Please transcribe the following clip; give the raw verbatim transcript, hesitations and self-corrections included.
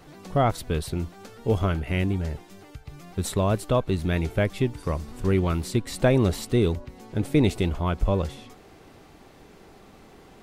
craftsperson or home handyman. The slide stop is manufactured from three one six stainless steel and finished in high polish.